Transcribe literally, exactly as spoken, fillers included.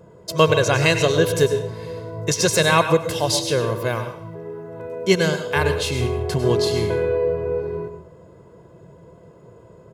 This moment as our hands are lifted is just an outward posture of our inner attitude towards you.